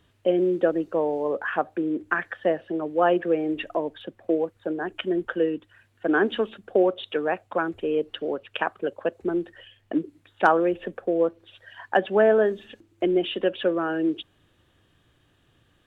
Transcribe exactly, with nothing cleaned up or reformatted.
in Donegal have been accessing a wide range of supports, and that can include financial supports, direct grant aid towards capital equipment and salary supports, as well as initiatives around